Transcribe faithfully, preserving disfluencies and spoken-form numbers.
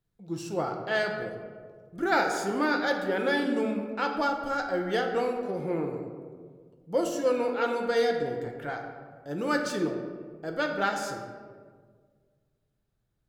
Gusua ebo bra sima aduanan num apapa awia donko ho bosuo no ano beye den kakra eno achi no ebe brase